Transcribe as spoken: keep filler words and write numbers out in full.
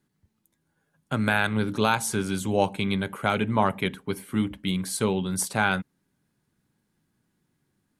A man with glasses is walking in a crowded market with fruit being sold in stands.